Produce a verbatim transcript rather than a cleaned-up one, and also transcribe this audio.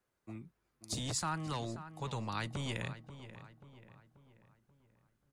紫山路嗰度買啲嘢